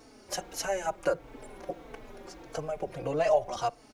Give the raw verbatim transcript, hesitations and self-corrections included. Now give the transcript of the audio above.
ใช่ครับแต่ทำไมผมถึงโดนไล่ออกเหรอครับ